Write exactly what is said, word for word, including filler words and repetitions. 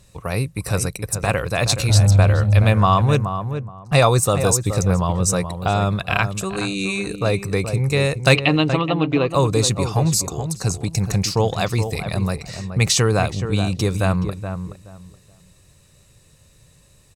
right? Because like it's better. The education's better. And my mom would, I always love this because my mom was like, um, actually, like they can get, like, and then some of them would be like, oh, they should be homeschooled because we can control everything and like make sure that we give them